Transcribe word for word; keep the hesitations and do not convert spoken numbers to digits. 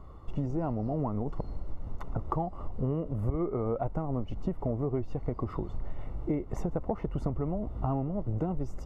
utiliser à un moment ou à un autre quand on veut euh, atteindre un objectif, quand on veut réussir quelque chose. Et cette approche est tout simplement à un moment d'investir